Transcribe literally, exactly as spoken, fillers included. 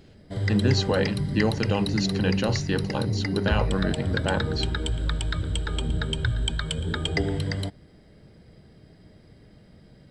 In this way, the orthodontist can adjust the appliance without removing the bands.